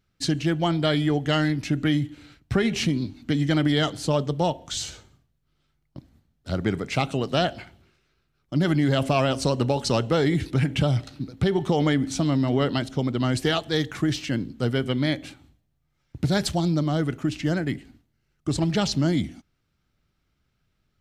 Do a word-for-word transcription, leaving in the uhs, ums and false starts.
He said, Jed, one day you're going to be preaching, but you're going to be outside the box. I had a bit of a chuckle at that. I never knew how far outside the box I'd be, but uh, people call me, some of my workmates call me the most out there Christian they've ever met. But that's won them over to Christianity, because I'm just me.